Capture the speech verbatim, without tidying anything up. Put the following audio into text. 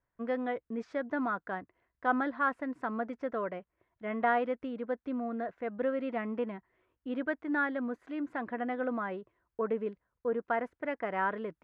അംഗങ്ങൾ നിശ്ശബ്ദമാക്കാൻ കമൽഹാസൻ സമ്മതിച്ചതോടെ രണ്ടായിരത്തി ഇരുപത്തിമൂന്ന് ഫെബ്രുവരി രണ്ടിന് ഇരുപത്തിനാല് മുസ്ലിം സംഘടനകളുമായി ഒടുവിൽ ഒരു പരസ്പര കരാറിലെത്തി.